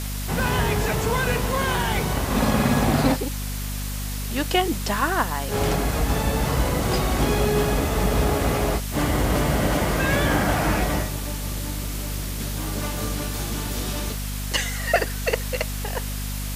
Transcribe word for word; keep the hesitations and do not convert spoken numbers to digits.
Thanks, it's running great! You can die.